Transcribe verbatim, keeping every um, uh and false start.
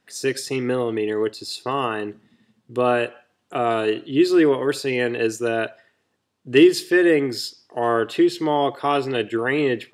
sixteen millimeter, which is fine. But uh, usually what we're seeing is that these fittings are too small, causing a drainage